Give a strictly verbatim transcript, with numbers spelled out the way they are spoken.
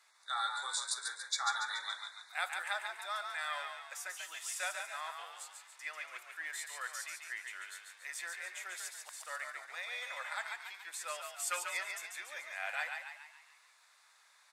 uh, closer to the China mainland. After having done now essentially seven novels dealing with prehistoric sea creatures, is your interest starting to wane, or how do you keep yourself so into doing that? I